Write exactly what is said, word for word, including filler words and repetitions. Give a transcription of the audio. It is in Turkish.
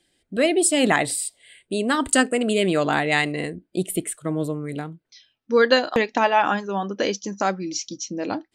Böyle bir şeyler. Bir ne yapacaklarını bilemiyorlar yani X X kromozomuyla. Bu arada karakterler aynı zamanda da eşcinsel bir ilişki içindeler.